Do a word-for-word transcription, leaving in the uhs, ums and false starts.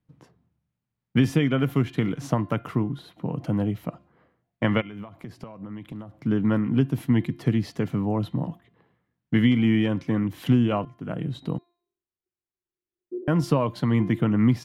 Vi seglade först till Santa Cruz på Teneriffa. En väldigt vacker stad med mycket nattliv, men lite för mycket turister för vår smak. Vi ville ju egentligen fly allt det där just då. En sak som vi inte kunde missa